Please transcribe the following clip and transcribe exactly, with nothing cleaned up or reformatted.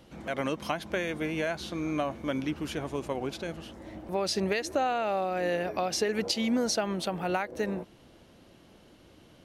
Er der noget pres bag ved jer, sådan, når man lige pludselig har fået favoritstatus? Vores investorer og, og selve teamet, som, som har lagt en